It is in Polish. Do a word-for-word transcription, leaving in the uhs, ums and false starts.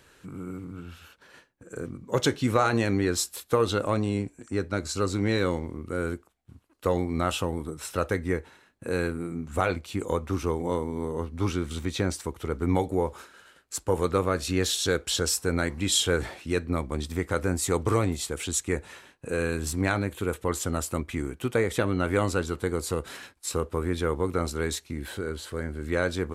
oczekiwaniem jest to, że oni jednak zrozumieją tą naszą strategię walki o, dużą, o, o duże zwycięstwo, które by mogło spowodować jeszcze przez te najbliższe jedno bądź dwie kadencje obronić te wszystkie zmiany, które w Polsce nastąpiły. Tutaj ja chciałbym nawiązać do tego, co, co powiedział Bogdan Zdrojewski w, w swoim wywiadzie,